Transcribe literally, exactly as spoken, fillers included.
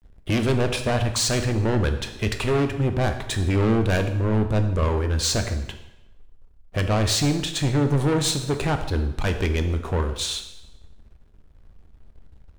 Even at that exciting moment, it carried me back to the old Admiral Benbow in a second, and I seemed to hear the voice of the captain piping in the chorus.